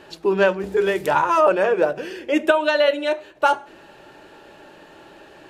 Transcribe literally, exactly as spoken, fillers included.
Tipo, não é muito legal, né, viado? Então, galerinha, tá...